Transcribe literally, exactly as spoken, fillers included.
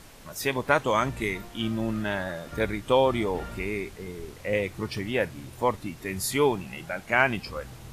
ma si è votato anche in un eh, territorio che eh, è crocevia di forti tensioni nei Balcani, cioè